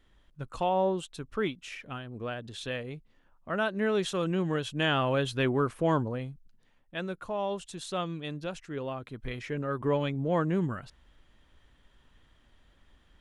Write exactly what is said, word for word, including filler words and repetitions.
The calls to preach, I am glad to say, are not nearly so numerous now as they were formerly, and the calls to some industrial occupation are growing more numerous.